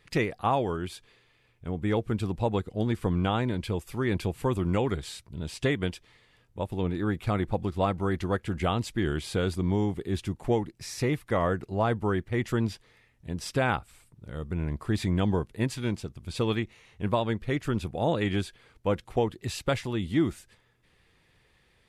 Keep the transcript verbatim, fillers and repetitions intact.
hours and will be open to the public only from nine until three until further notice. In a statement, Buffalo and Erie County Public Library Director John Spears says the move is to, quote, safeguard library patrons and staff. There have been an increasing number of incidents at the facility involving patrons of all ages, but, quote, especially youth.